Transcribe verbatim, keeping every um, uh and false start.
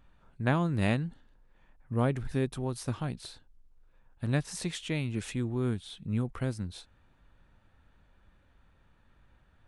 Now and then, ride with her towards the heights, and let us exchange a few words in your presence.